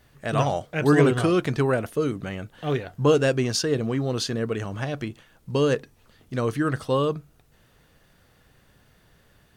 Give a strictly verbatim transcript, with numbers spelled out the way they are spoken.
at no, all. We're going to cook until we're out of food, man. Oh, yeah. But that being said, and we want to send everybody home happy, but, you know, if you're in a club,